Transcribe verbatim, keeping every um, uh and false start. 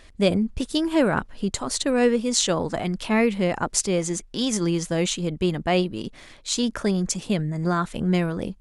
Then, picking her up, he tossed her over his shoulder and carried her upstairs as easily as though she had been a baby, she clinging to him and laughing merrily.